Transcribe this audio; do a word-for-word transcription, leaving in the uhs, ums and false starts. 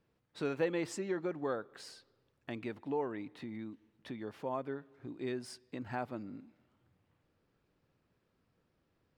so that they may see your good works and give glory to you, to your Father who is in heaven.